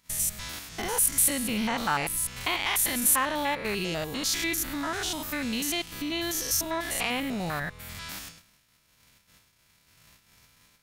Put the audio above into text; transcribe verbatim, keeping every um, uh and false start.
City Headlights, S M Satellite Radio issues commercial for music, news, sports, and more.